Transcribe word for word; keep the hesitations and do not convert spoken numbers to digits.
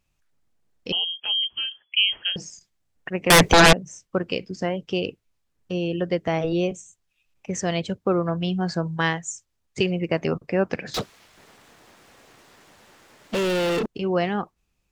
eh, pues, recreativas, porque tú sabes que eh, los detalles que son hechos por uno mismo son más significativos que otros. Eh, y bueno.